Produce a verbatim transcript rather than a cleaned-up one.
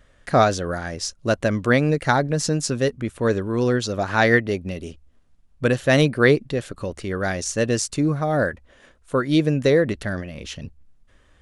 cause arise, let them bring the cognizance of it before the rulers of a higher dignity. But if any great difficulty arise that is too hard for even their determination,